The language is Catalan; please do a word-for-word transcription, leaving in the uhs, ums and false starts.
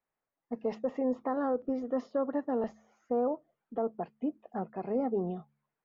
Aquesta s'instal·la al pis de sobre de la seu del partit, al carrer Avinyó.